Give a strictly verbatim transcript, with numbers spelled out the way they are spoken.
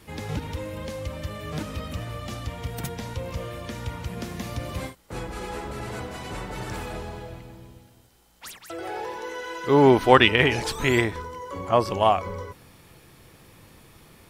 Ooh, forty-eight X P. That was a lot.